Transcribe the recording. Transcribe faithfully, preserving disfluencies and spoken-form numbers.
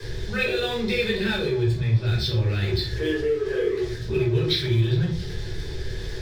Bring along David Howie with me, if that's all right. Who's David Howie? Well, he works for you, doesn't he?